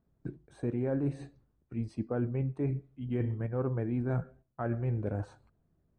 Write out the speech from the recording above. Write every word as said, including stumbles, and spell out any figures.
Cereales, principalmente y en menor medida almendras.